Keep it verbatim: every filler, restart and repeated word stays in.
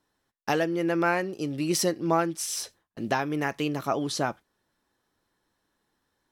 Alam niyo naman, in recent months, ang dami natin nakausap.